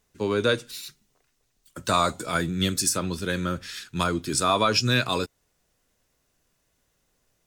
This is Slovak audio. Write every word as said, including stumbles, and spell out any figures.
povedať, tak aj Nemci samozrejme majú tie závažné, ale